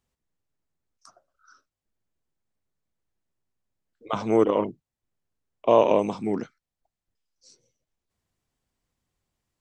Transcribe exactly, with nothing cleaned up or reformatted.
محمولة اه. اه اه محمولة.